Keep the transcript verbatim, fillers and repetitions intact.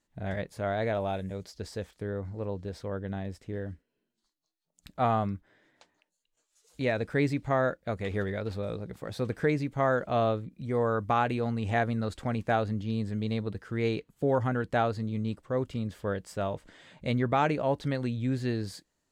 All right, sorry, I got a lot of notes to sift through, a little disorganized here. Um, yeah, the crazy part, okay, here we go, this is what I was looking for. So the crazy part of your body only having those twenty thousand genes and being able to create four hundred thousand unique proteins for itself, and your body ultimately uses